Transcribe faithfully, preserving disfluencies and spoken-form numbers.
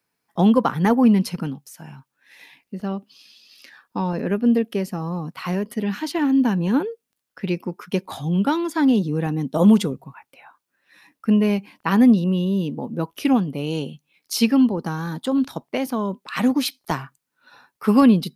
언급 안 하고 있는 책은 없어요. 그래서 어 여러분들께서 다이어트를 하셔야 한다면 그리고 그게 건강상의 이유라면 너무 좋을 것 같아요. 근데 나는 이미 뭐 몇 킬로인데 지금보다 좀 더 빼서 마르고 싶다. 그건 인제